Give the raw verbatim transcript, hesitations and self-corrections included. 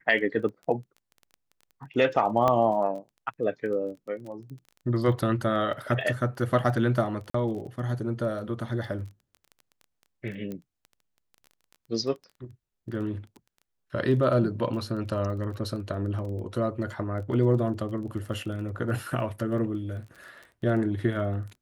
حاجة كده بحب، هتلاقي طعمها أحلى كده، فاهم قصدي؟ بالظبط، انت خدت خدت فرحة اللي انت عملتها وفرحة اللي انت دوت حاجة حلوة. مهم. بالظبط. جميل. فايه بقى الاطباق مثلا انت جربت مثلا تعملها وطلعت ناجحة معاك؟ قولي برضه عن تجاربك الفاشلة يعني وكده او التجارب اللي يعني اللي فيها